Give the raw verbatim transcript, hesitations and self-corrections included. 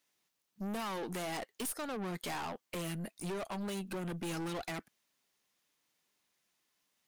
know that it's going to work out, and you're only going to be a little apprehensive